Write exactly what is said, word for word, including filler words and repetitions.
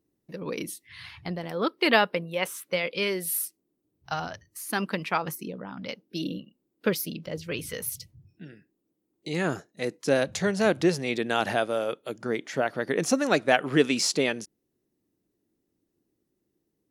other ways. And then I looked it up, and yes, there is uh, some controversy around it being perceived as racist. Mm. Yeah, it uh, turns out Disney did not have a, a great track record. And something like that really stands